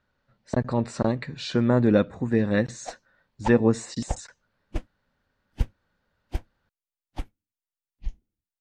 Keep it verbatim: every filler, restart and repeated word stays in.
cinquante-cinq chemin de la Prouveiresse, zéro six,